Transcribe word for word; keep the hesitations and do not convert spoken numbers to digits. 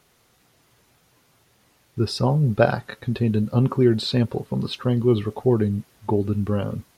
The song "Back" contained an uncleared sample from the Stranglers' recording "Golden Brown".